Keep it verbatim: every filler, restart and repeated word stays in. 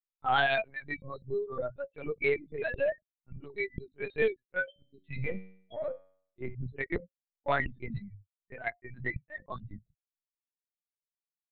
हाँ यार मैं भी बहुत बोर हो रहा था, चलो गेम खेला जाए। हम लोग एक दूसरे से प्रश्न पूछेंगे और एक दूसरे के पॉइंट गिनेंगे, फिर आखिर में देखते हैं कौन जीता।